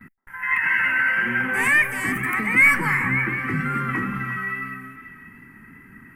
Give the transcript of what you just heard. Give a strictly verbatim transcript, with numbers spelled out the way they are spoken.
This is Cadaver!